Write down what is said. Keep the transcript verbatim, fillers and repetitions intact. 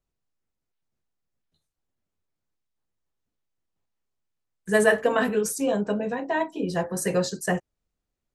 Zezé de Camargo e Luciano também vai estar aqui, já que você gosta de